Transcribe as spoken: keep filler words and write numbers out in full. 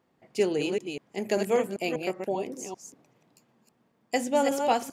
delete, and convert anchor points, as well as path